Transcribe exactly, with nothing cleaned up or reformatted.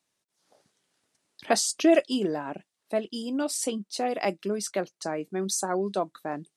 Rhestrir Ilar fel un o seintiau'r Eglwys Geltaidd mewn sawl dogfen.